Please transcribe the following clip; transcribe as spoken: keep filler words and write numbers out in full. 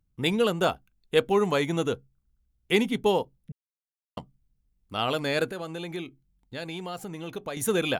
നിങ്ങളെന്താ എപ്പോഴും വൈകുന്നത്? എനിക്ക് ഇപ്പോ നാളെ നേരത്തെ വന്നില്ലെങ്കിൽ ഞാൻ ഈ മാസം നിങ്ങൾക്ക് പൈസ തരില്ല.